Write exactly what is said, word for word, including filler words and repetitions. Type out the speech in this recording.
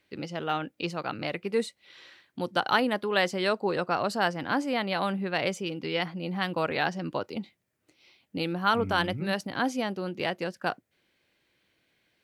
kehittymisellä on isokan merkitys. Mutta aina tulee se joku, joka osaa sen asian ja on hyvä esiintyjä, niin hän korjaa sen potin. Niin me halutaan, mm-hmm. että myös ne asiantuntijat, jotka